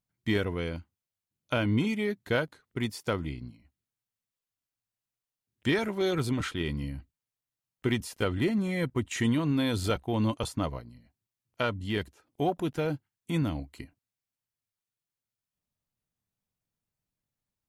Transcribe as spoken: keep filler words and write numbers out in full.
Первое. О мире как представлении. Первое размышление. Представление, подчиненное закону основания. Объект опыта и науки.